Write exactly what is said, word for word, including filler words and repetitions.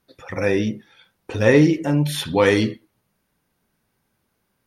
Pray, play and sway.